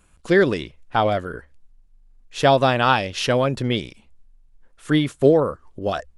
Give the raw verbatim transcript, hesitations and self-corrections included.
Clearly, however, shall thine eye show unto me, free for what?